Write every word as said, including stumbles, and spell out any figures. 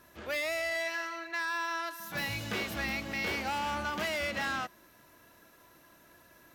Well, now swing me, swing me all the way down.